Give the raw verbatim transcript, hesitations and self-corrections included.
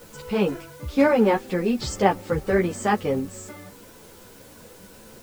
Pink, curing after each step for thirty seconds.